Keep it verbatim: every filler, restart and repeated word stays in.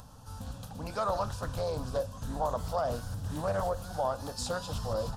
When you go to look for games that you want to play, you enter what you want and it searches for it.